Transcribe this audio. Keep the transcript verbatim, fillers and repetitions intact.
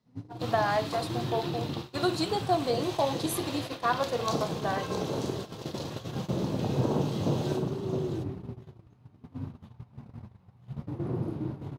faculdade, acho que um pouco iludida também com o que significava ter uma faculdade.